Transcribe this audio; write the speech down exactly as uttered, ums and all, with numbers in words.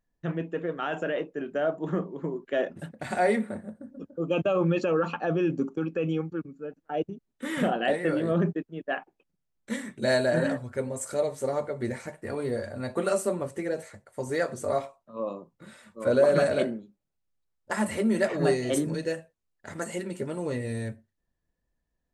متفق معاه، سرق التلتاب و- وك... ايوه وجدع ومشى وراح قابل الدكتور تاني يوم في المستشفى عادي. على الحته دي ايوه. موتتني ضحك. لا لا لا، هو كان مسخره بصراحه، وكان بيضحكني قوي، انا كل اصلا ما افتكر اضحك، فظيع بصراحه. اه. اه، فلا واحمد لا لا. حلمي. احمد حلمي، لا احمد واسمه ايه حلمي. ده؟ احمد حلمي كمان و...